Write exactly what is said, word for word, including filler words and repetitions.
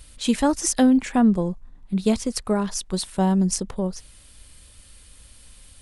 She felt its own tremble, and yet its grasp was firm and supportive.